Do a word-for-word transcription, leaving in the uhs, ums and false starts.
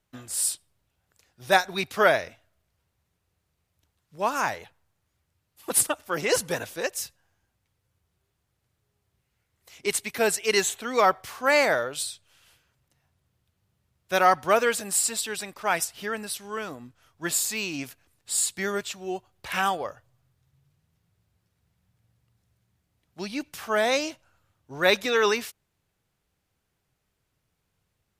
that we pray. Why? It's not for his benefit. It's because it is through our prayers that our brothers and sisters in Christ here in this room receive spiritual power. Will you pray regularly